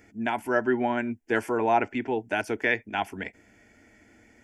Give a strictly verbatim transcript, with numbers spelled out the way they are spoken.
Not for everyone. There for a lot of people. That's okay. Not for me.